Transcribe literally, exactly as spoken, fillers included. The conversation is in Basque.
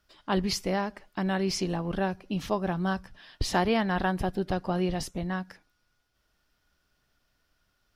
Albisteak, analisi laburrak, infogramak, sarean arrantzatutako adierazpenak...